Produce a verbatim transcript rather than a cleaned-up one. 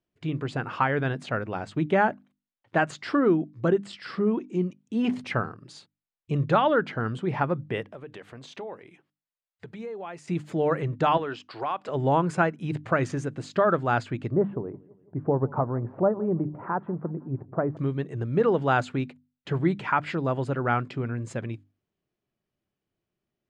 fifteen percent higher than it started last week at. That's true, but it's true in E T H terms. In dollar terms, we have a bit of a different story. The B A Y C floor in dollars dropped alongside E T H prices at the start of last week initially, before recovering slightly and detaching from the E T H price movement in the middle of last week to recapture levels at around two hundred seventy